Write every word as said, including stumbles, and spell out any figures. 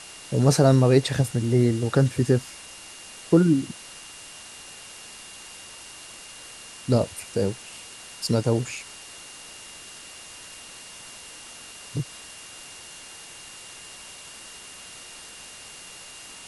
ومثلا ما بقيتش اخاف من الليل وكان في طفل. كل لا مشفتهاش، سمعتهوش.